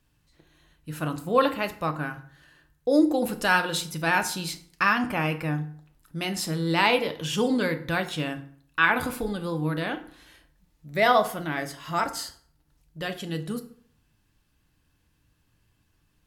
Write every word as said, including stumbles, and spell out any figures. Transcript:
Je verantwoordelijkheid pakken, oncomfortabele situaties aankijken, mensen leiden zonder dat je aardig gevonden wil worden, wel vanuit hart, dat je het doet